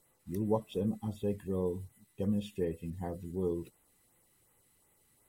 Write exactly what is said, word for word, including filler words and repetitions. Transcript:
You'll watch them as they grow, demonstrating how the world